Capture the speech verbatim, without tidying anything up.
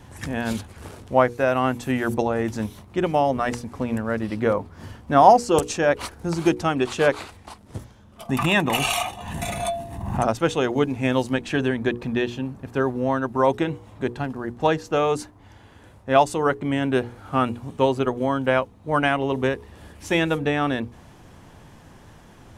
and wipe that onto your blades and get them all nice and clean and ready to go. Now also check, this is a good time to check the handles, uh, especially our wooden handles, make sure they're in good condition. If they're worn or broken, good time to replace those. They also recommend to, on those that are worn out, worn out a little bit, sand them down and